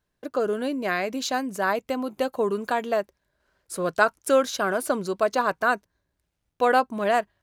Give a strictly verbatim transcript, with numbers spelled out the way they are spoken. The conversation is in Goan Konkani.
करूनय न्यायाधीशान जायते मुद्दे खोडून काडल्यात. स्वताक चड शाणो समजूप्याच्या हातांत पडप म्हळ्यार